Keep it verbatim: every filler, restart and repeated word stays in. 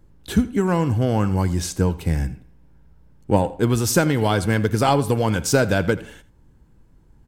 Toot your own horn while you still can. Well, it was a semi-wise man because I was the one that said that, but